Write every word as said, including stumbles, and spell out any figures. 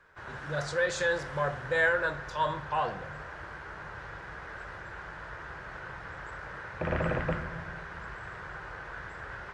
Illustrations by Bern and Tom Palmer.